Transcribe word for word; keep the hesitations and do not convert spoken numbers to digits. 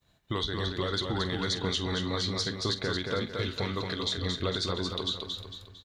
Los ejemplares juveniles consumen más insectos que habitan el fondo que los ejemplares adultos.